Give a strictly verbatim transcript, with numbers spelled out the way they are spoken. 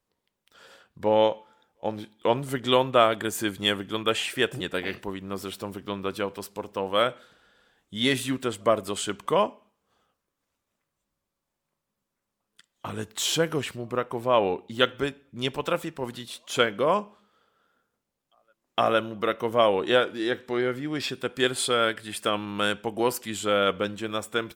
Bo on, on wygląda agresywnie, wygląda świetnie, tak jak powinno zresztą wyglądać auto sportowe. Jeździł też bardzo szybko, ale czegoś mu brakowało. I jakby nie potrafię powiedzieć czego, ale mu brakowało. Ja, jak pojawiły się te pierwsze gdzieś tam pogłoski, że będzie następny